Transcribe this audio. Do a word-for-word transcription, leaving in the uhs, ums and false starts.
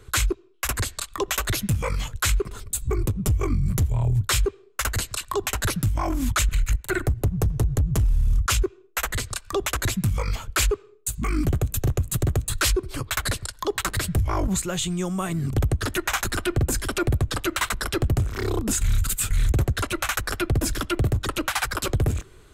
Slashing your mind.